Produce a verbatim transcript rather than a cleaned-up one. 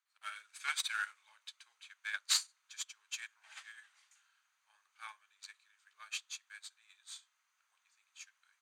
Uh, the first area I'd like to talk to you about is just your general view on the Parliament executive relationship as it is, and what you think it should be.